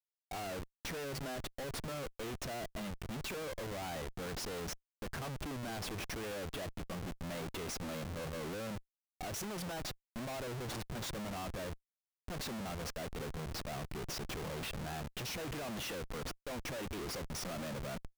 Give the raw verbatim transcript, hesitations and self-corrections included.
Uh, Trios match, Ultimo, Eita, and Kenichiro Arai versus the Kung Fu Masters trio of Jackie Funky May, Jason Lee, and Ho-Ho Lun. Uh, singles match, Yamato versus Punch Tominaga. Punch Tominaga's got to get a good style, good situation, man. Just try to get on the show first. Don't try to get yourself into some main event.